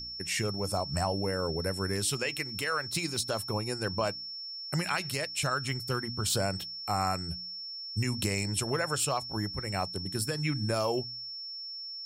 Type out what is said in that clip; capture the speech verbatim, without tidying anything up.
it should without malware or whatever it is. So they can guarantee the stuff going in there. But I mean, I get charging thirty percent on new games or whatever software you're putting out there, because then you know